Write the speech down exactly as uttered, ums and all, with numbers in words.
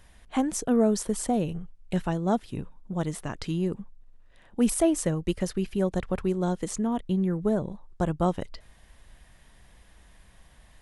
Hence arose the saying, "If I love you, what is that to you?" We say so because we feel that what we love is not in your will, but above it.